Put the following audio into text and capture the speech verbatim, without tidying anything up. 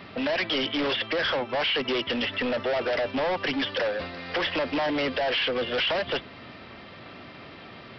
энергии и успехов в вашей деятельности на благо родного Приднестровья. Пусть над нами и дальше возвышается